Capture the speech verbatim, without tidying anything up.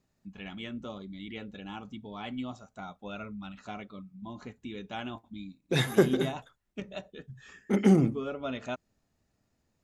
entrenamiento y me iría a entrenar tipo años hasta poder manejar con monjes tibetanos mi, mi ira y poder manejar